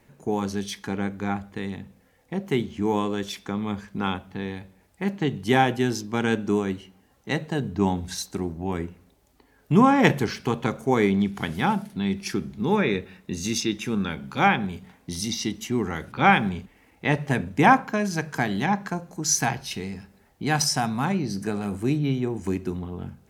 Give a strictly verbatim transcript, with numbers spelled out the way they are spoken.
козочка рогатая, это елочка мохнатая, это дядя с бородой, это дом с трубой. Ну, а это что такое непонятное, чудное, с десятью ногами, с десятью рогами? Это бяка-закаляка кусачая. Я сама из головы ее выдумала.